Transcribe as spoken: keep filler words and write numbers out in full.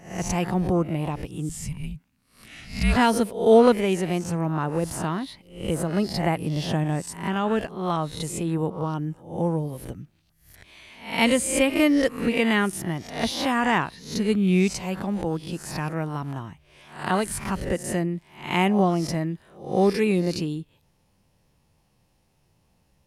a Take On Board meetup in Sydney. Details of all of these events are on my website. There's a link to that in the show notes, and I would love to see you at one or all of them. And a second quick announcement, a shout out to the new Take On Board Kickstarter alumni, Alex Cuthbertson, Anne Wallington, Audrey Umity,